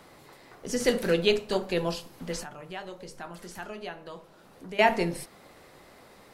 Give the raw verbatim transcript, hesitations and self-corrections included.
Ese es el proyecto que hemos desarrollado, que estamos desarrollando, de atención